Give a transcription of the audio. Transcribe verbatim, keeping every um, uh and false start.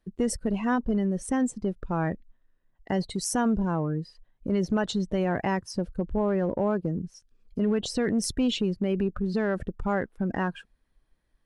that this could happen in the sensitive part as to some powers, inasmuch as they are acts of corporeal organs, in which certain species may be preserved apart from actual